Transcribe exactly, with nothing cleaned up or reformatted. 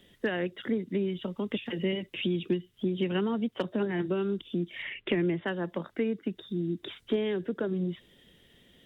avec toutes les, les chansons que je faisais. Puis je me suis dit, j'ai vraiment envie de sortir un album qui, qui a un message à porter, tu sais, qui, qui se tient un peu comme une